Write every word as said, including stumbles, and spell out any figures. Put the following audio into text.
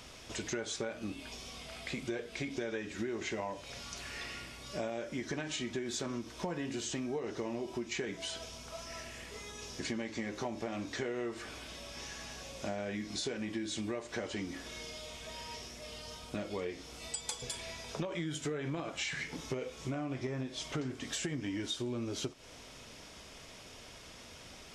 to dress that and keep that keep that edge real sharp, uh, you can actually do some quite interesting work on awkward shapes. If you're making a compound curve, uh, you can certainly do some rough cutting that way. Not used very much, but now and again it's proved extremely useful, and the